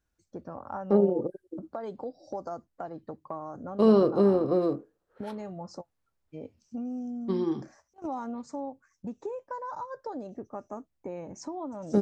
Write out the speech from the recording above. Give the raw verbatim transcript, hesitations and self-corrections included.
ですけど、あの、うんやっぱりゴッホだったりとか、なうんだろうんうな、んうんモネもそうで、うーうんん、でもあの、そう、理系からアートに行く方ってそうなんう